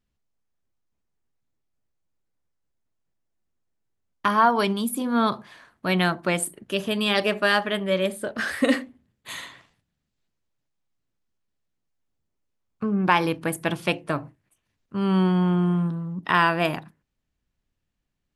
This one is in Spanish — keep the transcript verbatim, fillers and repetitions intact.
Ah, buenísimo. Bueno, pues qué genial que pueda aprender eso. Mm, Vale, pues perfecto. Mm, a ver.